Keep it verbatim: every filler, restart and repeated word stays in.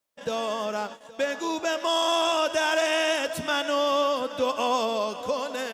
دارم، بگو به مادرت منو دعا کنه.